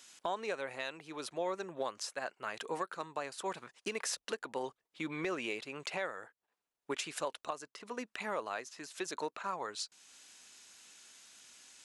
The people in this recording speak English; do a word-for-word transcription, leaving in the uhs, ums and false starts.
On the other hand, he was more than once that night overcome by a sort of inexplicable, humiliating terror, which he felt positively paralyzed his physical powers.